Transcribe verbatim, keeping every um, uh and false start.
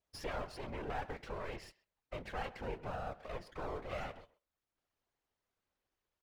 themselves in new laboratories and try to evolve as Gold had.